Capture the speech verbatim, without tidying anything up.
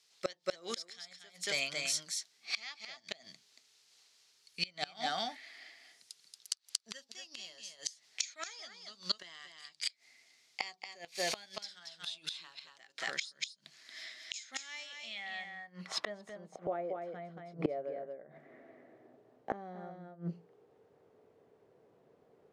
But, but those kinds, kinds of things, things happen. happen. You know? You know? The thing, the thing is, is, try, try and look, look back at, at the, the fun, fun times you had with that, that person. person. Try and spend, spend some quiet, quiet time, time together. together. Um...